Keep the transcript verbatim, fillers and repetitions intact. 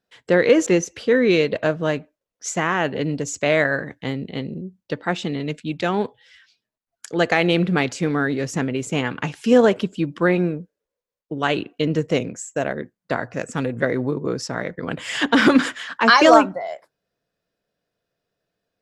There is this period of, like, sad and despair and and depression, and if you don't like, I named my tumor Yosemite Sam. I feel like if you bring light into things that are dark, that sounded very woo-woo, sorry, everyone. Um, I I feel like loved it.